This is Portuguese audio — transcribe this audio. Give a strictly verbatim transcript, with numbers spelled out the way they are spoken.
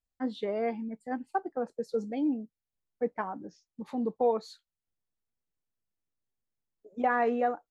germe, etcétera. Sabe aquelas pessoas bem coitadas, no fundo do poço? E aí ela,